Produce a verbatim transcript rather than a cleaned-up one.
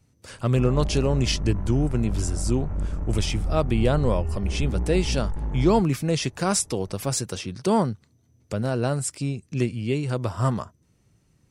המלונות שלו נשדדו ונבזזו, ובשבעה בינואר חמישים ותשע, יום לפני שקסטרו תפס את השלטון, פנה לנסקי לאיי הבהמה.